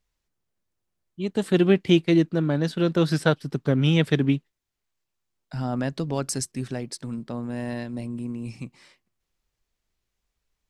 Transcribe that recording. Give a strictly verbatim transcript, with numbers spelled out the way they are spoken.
ये तो फिर भी ठीक है, जितना मैंने सुना था उस हिसाब से तो कम ही है फिर भी। हाँ मैं तो बहुत सस्ती फ़्लाइट्स ढूंढता हूँ, मैं महंगी नहीं।